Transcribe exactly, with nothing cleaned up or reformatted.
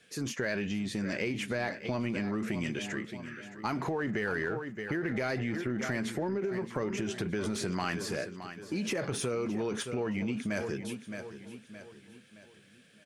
and strategies in the H V A C, plumbing, and roofing industry. I'm Corey Barrier, here to guide you through transformative approaches to business and mindset. Each episode will explore unique methods,